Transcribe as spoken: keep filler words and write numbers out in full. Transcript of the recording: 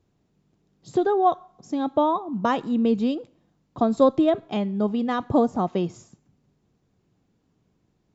Student Walk Singapore Bioimaging Consortium and Novena Post Office